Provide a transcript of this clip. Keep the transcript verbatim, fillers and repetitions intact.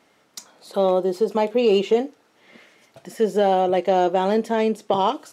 So this is my creation. This is uh, like a Valentine's box.